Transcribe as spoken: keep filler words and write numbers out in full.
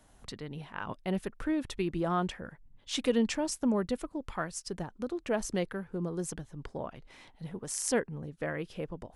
it anyhow, and if it proved to be beyond her, she could entrust the more difficult parts to that little dressmaker whom Elizabeth employed, and who was certainly very capable.